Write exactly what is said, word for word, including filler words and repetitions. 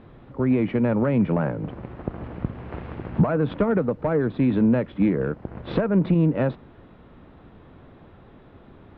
recreation and rangeland. By the start of the fire season next year, seventeen S